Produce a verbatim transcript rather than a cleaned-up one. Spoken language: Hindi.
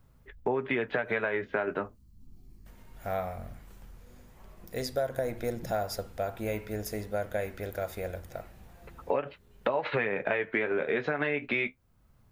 बहुत ही अच्छा खेला इस साल तो। हाँ, इस बार का आईपीएल था सब बाकी आईपीएल से इस बार का आईपीएल काफी अलग था। और टफ है आईपीएल, ऐसा नहीं कि